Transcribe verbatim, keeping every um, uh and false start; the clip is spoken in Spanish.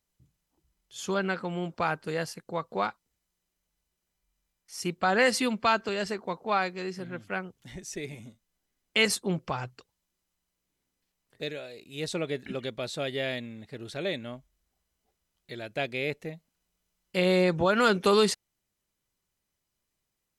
suena como un pato y hace cuacuá. Si parece un pato y hace cuacuá, que dice el mm. refrán, sí. es un pato. Pero, y eso es lo que, lo que pasó allá en Jerusalén, ¿no? El ataque este. Eh, bueno, en todo